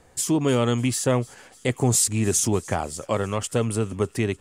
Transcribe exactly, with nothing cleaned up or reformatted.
sua maior ambição é conseguir a sua casa. Ora, nós estamos a debater aqui